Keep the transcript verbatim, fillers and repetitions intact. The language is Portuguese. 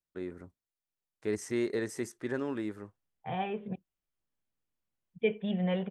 livro. Que ele se, ele se inspira no livro. É esse mesmo, detetive, né? Ele